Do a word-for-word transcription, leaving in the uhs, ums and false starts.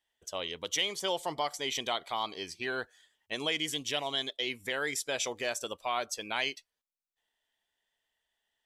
I tell you. But James Hill from Bucs Nation dot com is here. And ladies and gentlemen, a very special guest of the pod tonight.